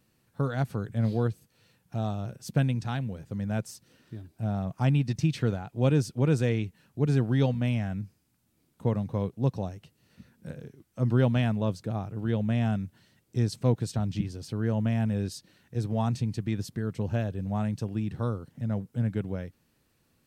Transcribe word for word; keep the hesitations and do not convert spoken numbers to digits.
her effort and worth uh, spending time with. I mean, that's yeah. uh, I need to teach her that. What is what is a what is a real man, quote unquote, look like? Uh, a real man loves God. A real man is focused on Jesus. A real man is is wanting to be the spiritual head and wanting to lead her in a in a good way.